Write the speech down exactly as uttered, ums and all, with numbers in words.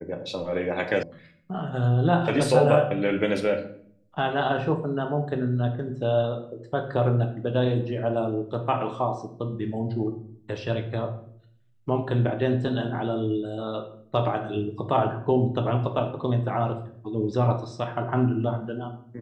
شغالين هكذا. آه لا، فدي بس الصعوبة أنا اللي بالنسبة لي. أنا أشوف أنه ممكن أنك أنت تفكر أنه في البداية تجي على القطاع الخاص الطبي موجود كشركة، ممكن بعدين تنقل على ال- طبعا القطاع الحكومي. طبعا القطاع الحكومي أنت عارف، وزارة الصحة الحمد لله عندنا